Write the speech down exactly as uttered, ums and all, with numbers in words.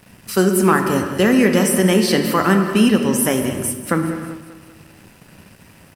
Foods Market, they're your destination for unbeatable savings. From